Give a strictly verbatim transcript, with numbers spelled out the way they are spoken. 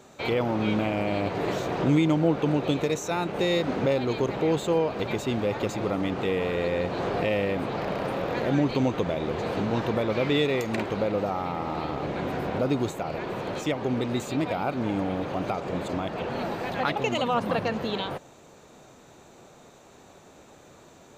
Che è un, eh, un vino molto molto interessante, bello, corposo e che si invecchia sicuramente è, è molto molto bello, molto bello da bere, molto bello da, da degustare, sia con bellissime carni o quant'altro, insomma, ecco. Anche, anche della vostra cantina.